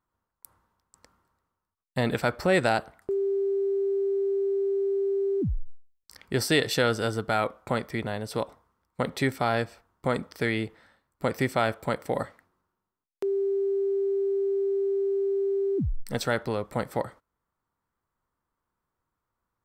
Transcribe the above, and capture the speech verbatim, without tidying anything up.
And if I play that, you'll see it shows as about zero point three nine as well. zero point two five, zero point three, zero point three five, zero point four. It's right below zero point four.